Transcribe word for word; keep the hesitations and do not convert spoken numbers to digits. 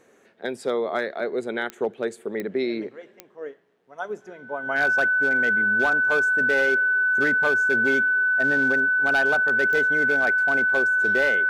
And so I, I, it was a natural place for me to be. The great thing, Corey, when I was doing Boeing, when I was like doing maybe one post a day, three posts a week, and then when, when I left for vacation, you were doing like twenty posts a day.